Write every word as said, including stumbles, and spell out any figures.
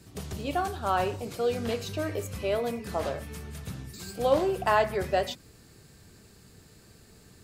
Beat on high until your mixture is pale in color. Slowly add your vegetables